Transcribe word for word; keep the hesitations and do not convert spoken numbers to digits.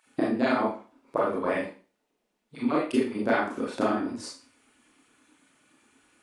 And now, by the way, you might give me back those diamonds.